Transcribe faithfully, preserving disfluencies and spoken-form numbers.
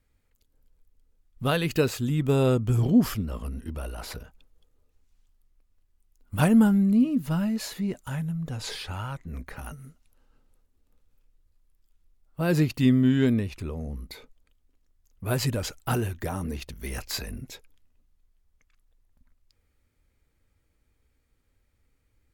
Weil ich das lieber Berufeneren überlasse. Weil man nie weiß, wie einem das schaden kann. Weil sich die Mühe nicht lohnt. Weil sie das alle gar nicht wert sind.